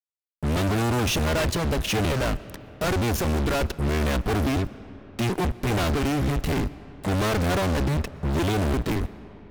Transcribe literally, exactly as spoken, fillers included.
मंगळुरू शहराच्या दक्षिणेला अरबी समुद्रात मिळण्यापूर्वी ती उप्पिनागरी येथे कुमारधारा नदीत विलीन होते.